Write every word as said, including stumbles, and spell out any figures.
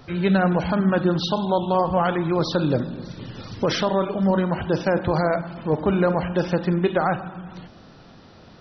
نبينا محمد صلى الله عليه وسلم وشر الأمور محدثاتها وكل محدثة بدعة